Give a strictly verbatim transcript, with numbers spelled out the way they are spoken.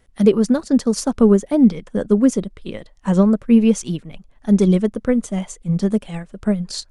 and it was not until supper was ended that the wizard appeared, as on the previous evening, and delivered the princess into the care of the prince.